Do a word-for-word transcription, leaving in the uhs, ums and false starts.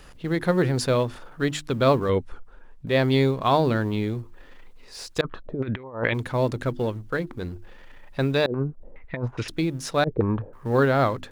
He recovered himself, reached the bell rope. Damn you, I'll learn you. He stepped to the door and called a couple of brakemen, and then, as the speed slackened, roared out,